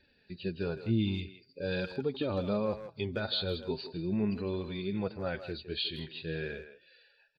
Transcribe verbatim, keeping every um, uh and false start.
که دادی خوبه که حالا این بخش از گفتگومون رو روی این متمرکز بشیم که